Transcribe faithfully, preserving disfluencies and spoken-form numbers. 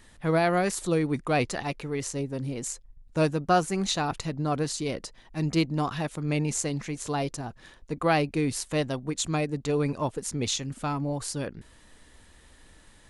Her arrows flew with greater accuracy than his, though the buzzing shaft had not as yet, and did not have for many centuries later, the grey goose feather which made the doing of its mission far more certain.